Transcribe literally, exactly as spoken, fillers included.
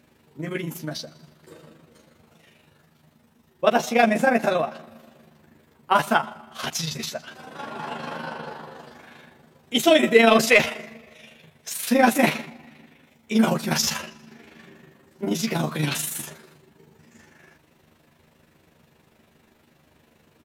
眠りにつきました。私が目覚めたのは朝はちじでした。急いで電話をして、すいません、今起きました、にじかん遅れます。